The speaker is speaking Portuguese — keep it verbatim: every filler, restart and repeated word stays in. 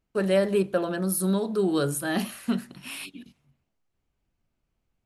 escolher ali pelo menos uma ou duas, né?